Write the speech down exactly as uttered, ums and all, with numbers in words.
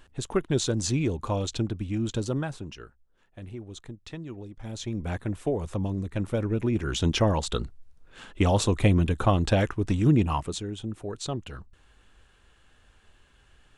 His quickness and zeal caused him to be used as a messenger, and he was continually passing back and forth among the Confederate leaders in Charleston. He also came into contact with the Union officers in Fort Sumter.